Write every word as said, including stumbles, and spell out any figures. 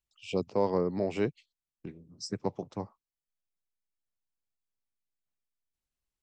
J'adore euh, manger. C'est pas pour toi.